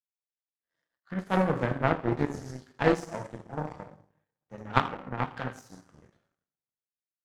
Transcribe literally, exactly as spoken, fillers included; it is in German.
Anfang November bildet sich Eis auf dem Orchon, der nach und nach ganz zufriert.